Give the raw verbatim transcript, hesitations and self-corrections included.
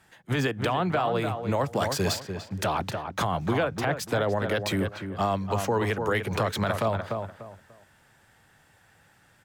Visit Don Valley North Lexus dot com. We got a text that I want to get to um, before we hit a break and talk some N F L.